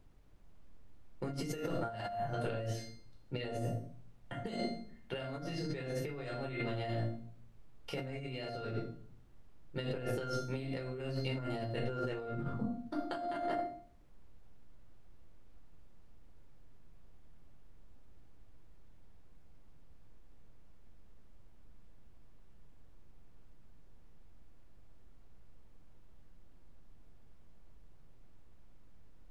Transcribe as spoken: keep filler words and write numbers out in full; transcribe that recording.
Un chiste con... Ah, otra vez. Mira este. Ramón, si supieras que voy a morir mañana, ¿qué me dirías hoy? Me prestas mil euros y mañana te los devuelvo.